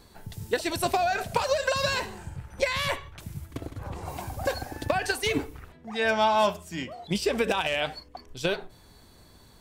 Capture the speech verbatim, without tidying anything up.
Ja się wycofałem! Wpadłem w lawę! Nie! Walczę z nim! Nie ma opcji. Mi się wydaje, że